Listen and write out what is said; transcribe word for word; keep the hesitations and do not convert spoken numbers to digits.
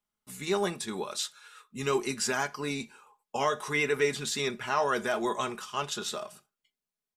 revealing to us, you know, exactly our creative agency and power that we're unconscious of.